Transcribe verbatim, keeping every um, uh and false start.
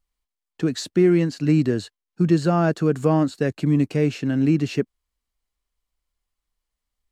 To experienced leaders who desire to advance their communication and leadership